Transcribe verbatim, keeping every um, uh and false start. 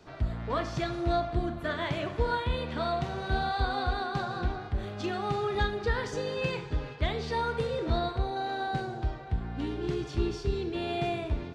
我想我不再回头，就让这些燃烧的梦一起熄灭。